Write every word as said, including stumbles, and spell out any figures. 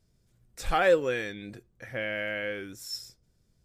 Thailand has